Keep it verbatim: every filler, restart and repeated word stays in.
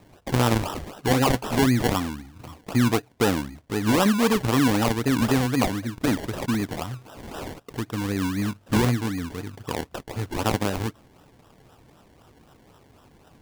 내가 구본강, 광복동, 유한부의 그런 영화들이 이 제목에 나오는 게 있고 싶습니다. 그렇기 때문에 유한부님들이 우리가 어떻게 바라봐야 할지